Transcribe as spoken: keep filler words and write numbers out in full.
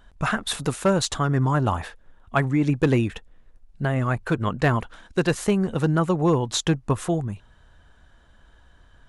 Perhaps for the first time in my life, I really believed, nay, I could not doubt, that a thing of another world stood before me.